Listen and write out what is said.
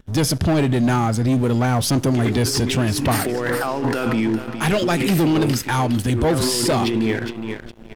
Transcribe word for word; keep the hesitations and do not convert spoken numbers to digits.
disappointed in Nas that he would allow something like this to transpire. I don't like either one of these albums. They both suck.